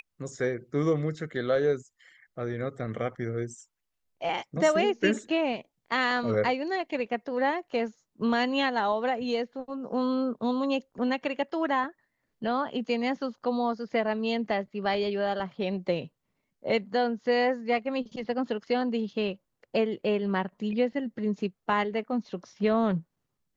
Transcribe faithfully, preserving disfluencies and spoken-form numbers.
No sé, dudo mucho que lo hayas adivinado tan rápido. Es, Eh, no te voy a sé, decir es, que a am, ver, hay una caricatura que es Mania la obra y es un, un, un muñe- una caricatura, ¿no? Y tiene sus como sus herramientas y va y ayuda a la gente. Entonces, ya que me dijiste construcción, dije, el, el martillo es el principal de construcción.